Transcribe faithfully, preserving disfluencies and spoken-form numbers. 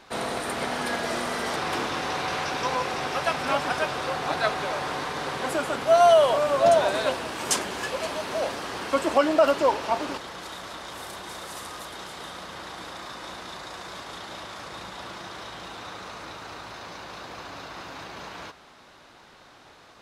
저쪽 걸린다, 저쪽.